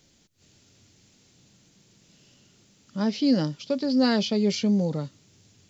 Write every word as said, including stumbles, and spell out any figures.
афина что ты знаешь о йошимура